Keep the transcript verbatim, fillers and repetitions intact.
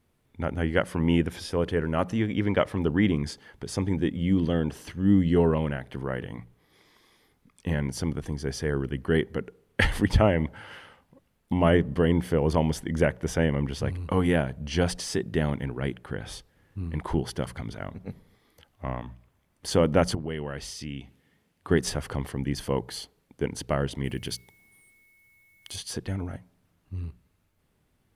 not how you got from me, the facilitator, not that you even got from the readings, but something that you learned through your own act of writing. And some of the things I say are really great, but every time my brain fill is almost exact the same. I'm just like, mm-hmm. oh yeah, just sit down and write, Chris, mm-hmm. and cool stuff comes out. um, so that's a way where I see great stuff come from these folks that inspires me to just, just sit down and write. Mm-hmm.